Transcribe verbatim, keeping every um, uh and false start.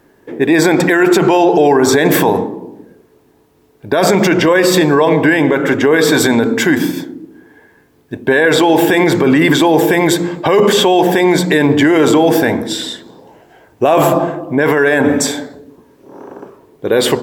It isn't irritable or resentful. It doesn't rejoice in wrongdoing, but rejoices in the truth. It bears all things, believes all things, hopes all things, endures all things. Love never ends. But as for